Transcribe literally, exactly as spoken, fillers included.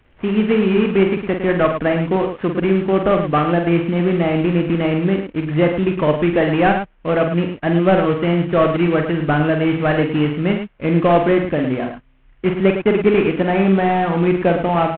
CEC basic structure doctrine को supreme court of Bangladesh ने भी नाइनटीन एटी नाइन में एग्जैक्टली कॉपी कर लिया और अपनी अनवर हुसैन चौधरी वर्सेस बांग्लादेश वाले केस में इनकॉर्पोरेट कर लिया। इस लेक्चर के लिए इतना ही। मैं उम्मीद करता हूँ आप